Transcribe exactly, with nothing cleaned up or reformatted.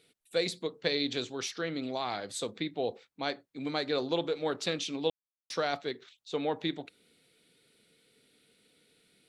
Facebook page as we're streaming live. So people might, we might get a little bit more attention, a little traffic, so more people